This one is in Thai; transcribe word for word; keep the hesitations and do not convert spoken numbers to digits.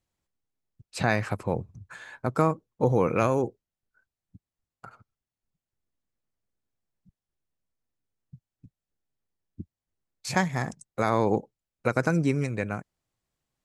ใช่ครับผมแล้วก็โอ้โหแล้วใช่ฮะเราเราก็ต้องยิ้มอย่างเดียวเนาะ